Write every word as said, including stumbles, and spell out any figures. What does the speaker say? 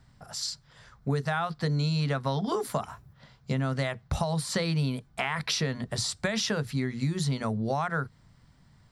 us without the need of a loofah. You know, that pulsating action, especially if you're using a water